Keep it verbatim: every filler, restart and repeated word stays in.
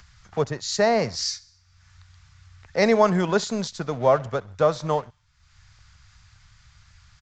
what it says. Anyone who listens to the word but does not